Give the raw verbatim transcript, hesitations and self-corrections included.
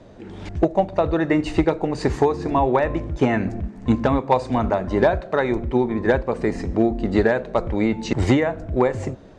O computador identifica como se fosse uma webcam, então eu posso mandar direto para YouTube, direto para Facebook, direto para Twitch, via U S B.